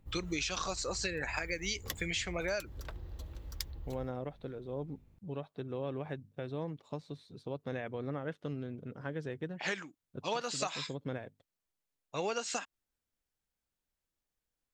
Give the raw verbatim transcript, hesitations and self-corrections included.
الدكتور بيشخص اصلا الحاجه دي في مش في مجاله. وانا رحت العظام ورحت اللي هو الواحد عظام تخصص اصابات ملاعب، ولا انا عرفت ان إن حاجه زي كده حلو، هو ده التخصص بس الصح، اصابات ملاعب. هو ده الصح.